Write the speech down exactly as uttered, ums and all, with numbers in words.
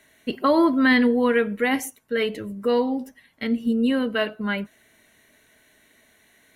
The old man wore a breastplate of gold, and he knew about my